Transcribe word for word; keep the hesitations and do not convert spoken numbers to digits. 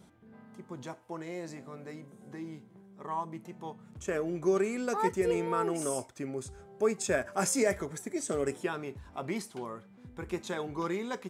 tipo giapponesi con dei, dei robi tipo... C'è un gorilla Optimus. che tiene in mano un Optimus. Poi c'è... Ah sì, ecco, questi qui sono richiami a Beast Wars. Perché c'è un gorilla che